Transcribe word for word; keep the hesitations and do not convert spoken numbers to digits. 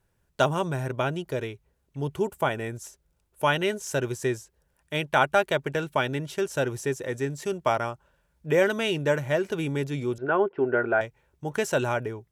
तव्हां महिरबानी करे मुथूट फाइनेंस, फाइनेंस सर्विसेज़ ऐं टाटा कैपिटल फाइनेंशियल सर्विसेज़ एजेंसियुनि पारां ॾियण में ईंदड़ हेल्थ वीमे जूं योजनाऊं चूंडण लाइ मूंखे सलाह ॾियो।